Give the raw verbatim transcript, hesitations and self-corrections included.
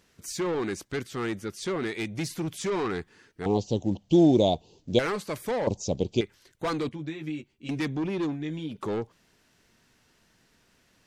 spersonalizzazione e distruzione della nostra cultura, della nostra forza, perché quando tu devi indebolire un nemico